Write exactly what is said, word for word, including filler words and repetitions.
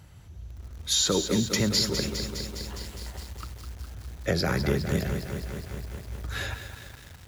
so intensely as I did then.